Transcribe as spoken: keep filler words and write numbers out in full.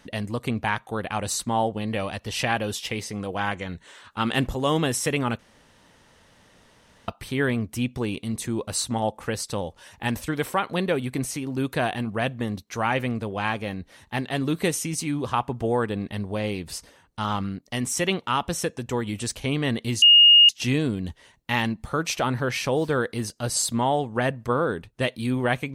and looking backward out a small window at the shadows chasing the wagon. Um, and Paloma is sitting on a peering deeply into a small crystal. And through the front window, you can see Luca and Redmond driving the wagon. And, and Luca sees you hop aboard and, and waves. Um, and sitting opposite the door you just came in is June. And perched on her shoulder is a small red bird that you recognize